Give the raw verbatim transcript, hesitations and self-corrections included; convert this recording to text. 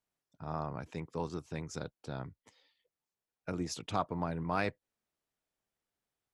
Um, I think those are the things that um, at least are top of mind in my